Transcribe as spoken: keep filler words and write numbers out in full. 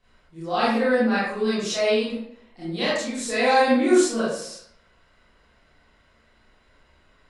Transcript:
You lie here in my cooling shade, and yet you say I am useless.